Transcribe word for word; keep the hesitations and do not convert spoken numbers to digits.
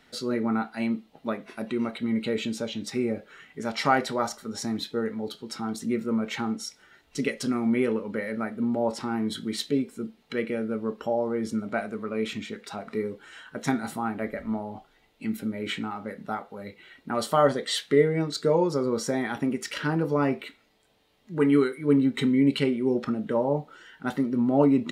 When I aim, like I do my communication sessions here, is I try to ask for the same spirit multiple times to give them a chance to get to know me a little bit. And like the more times we speak, the bigger the rapport is and the better the relationship type deal. I tend to find I get more information out of it that way. Now, as far as experience goes, as I was saying, I think it's kind of like when you when you communicate, you open a door. And I think the more you